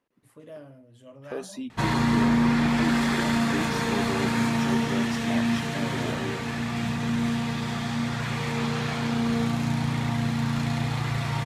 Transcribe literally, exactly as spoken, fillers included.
fuera Jordano. Percy King